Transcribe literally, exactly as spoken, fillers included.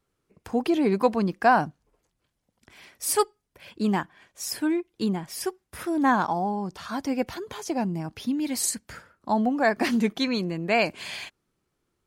보기를 읽어보니까 숲이나 술이나 수프나 어, 다 되게 판타지 같네요. 비밀의 수프. 어, 뭔가 약간 느낌이 있는데